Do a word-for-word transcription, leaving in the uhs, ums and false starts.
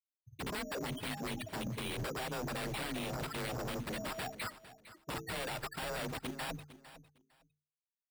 It's not that we can't reach point B, but rather that our journey is a series of infinite steps. This paradox highlights the